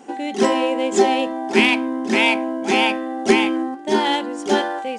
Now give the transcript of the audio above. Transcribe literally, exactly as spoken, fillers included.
Good day, they say, quack, quack, quack, quack. That is what they